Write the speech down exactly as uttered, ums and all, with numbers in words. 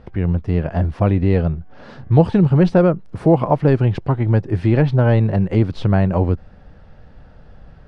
experimenteren en valideren. Mocht je hem gemist hebben, vorige aflevering sprak ik met Viresh Narain en Evert Semijn over het